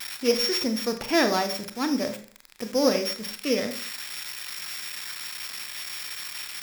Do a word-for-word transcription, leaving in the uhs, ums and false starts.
The assistants were paralyzed with wonder, the boys with fear.